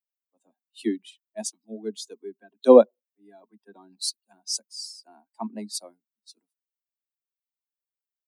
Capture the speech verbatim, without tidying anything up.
with a huge, massive mortgage that we were about to do it. We uh, we did own uh, six uh, companies, so sort of